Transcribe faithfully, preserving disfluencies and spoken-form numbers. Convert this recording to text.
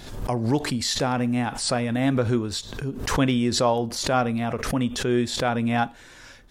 a rookie starting out, say an Amber who was twenty years old, starting out, or twenty-two, starting out,